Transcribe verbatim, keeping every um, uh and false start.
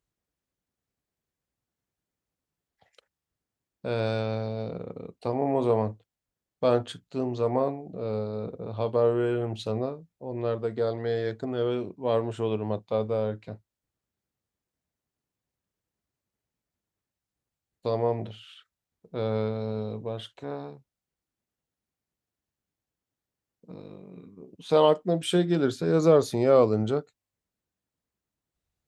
Ee, tamam o zaman. Ben çıktığım zaman e, haber veririm sana. Onlar da gelmeye yakın eve varmış olurum, hatta daha erken. Tamamdır. Ee, başka? Ee, sen aklına bir şey gelirse yazarsın ya alınacak.